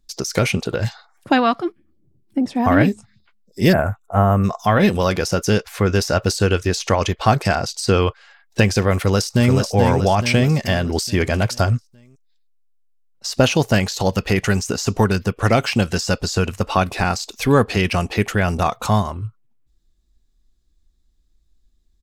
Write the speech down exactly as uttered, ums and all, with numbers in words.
discussion today. Quite welcome. Thanks for having me. All right. Me. Yeah. Um, all right. Well, I guess that's it for this episode of the Astrology Podcast. So thanks everyone for listening, for listening or listening, watching, listening, and we'll see you again next time. Special thanks to all the patrons that supported the production of this episode of the podcast through our page on patreon dot com.